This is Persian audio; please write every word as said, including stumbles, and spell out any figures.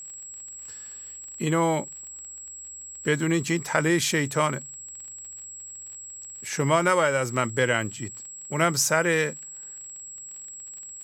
اینو بدونید که این تله شیطانه. شما نباید از من برنجید. اونم سر